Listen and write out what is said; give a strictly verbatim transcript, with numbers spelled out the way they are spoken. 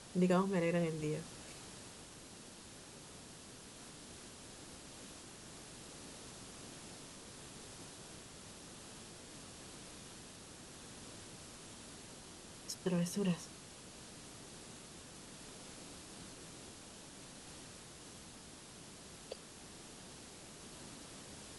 digamos, me alegran el día. Sus travesuras.